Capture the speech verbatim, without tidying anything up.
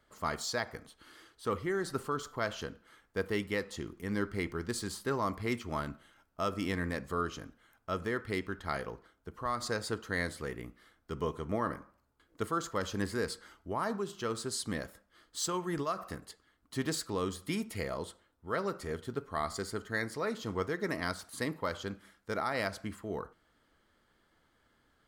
five seconds. So here is the first question that they get to in their paper. This is still on page one of the internet version of their paper titled, The Process of Translating the Book of Mormon. The first question is this: why was Joseph Smith so reluctant to disclose details relative to the process of translation? Well, they're going to ask the same question that I asked before.